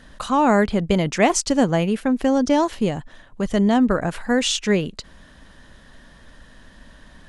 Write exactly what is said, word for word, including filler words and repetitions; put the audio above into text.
card had been addressed to the lady from Philadelphia with a number of Hurst Street.